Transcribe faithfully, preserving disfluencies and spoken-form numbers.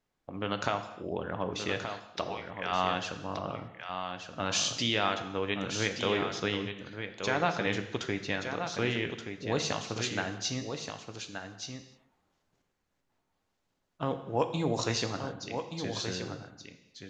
我们这能看湖，然后有些岛屿啊什么啊什么湿地啊什么的，我觉得你们这边也都有，所以加拿大肯定是不推荐的。所以我想说的是南京，我想说的是南京。嗯，我因为我很喜欢南京，我因为我很喜欢南京。